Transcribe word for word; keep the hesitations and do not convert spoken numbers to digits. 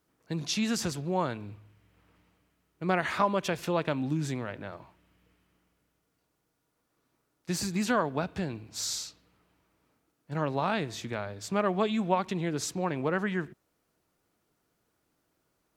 And Jesus has won, no matter how much I feel like I'm losing right now. This is, these are our weapons in our lives, you guys. No matter what you walked in here this morning, whatever you're